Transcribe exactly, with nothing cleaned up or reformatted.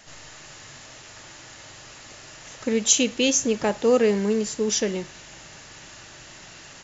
включи песни которые мы не слушали